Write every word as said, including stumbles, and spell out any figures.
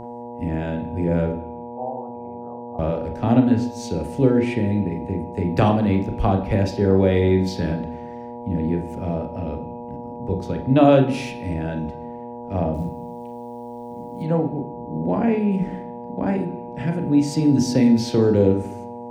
And we have uh, economists uh, flourishing. They, they they dominate the podcast airwaves, and you know you have uh, uh, books like Nudge, and um, you know why why haven't we seen the same sort of